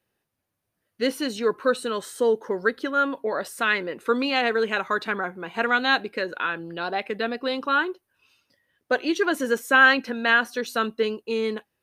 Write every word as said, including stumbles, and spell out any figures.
This is your personal sole curriculum or assignment. For me, I really had a hard time wrapping my head around that because I'm not academically inclined. But each of us is assigned to master something in